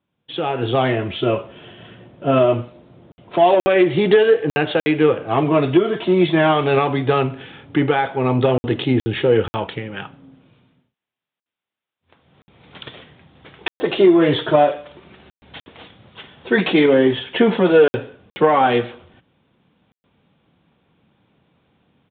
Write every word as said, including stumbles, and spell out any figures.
side as I am. So um, follow the way he did it, and that's how you do it. I'm going to do the keys now, and then I'll be done. Be back when I'm done with the keys and show you how it came out. The keyways cut. Three keyways, two for the drive.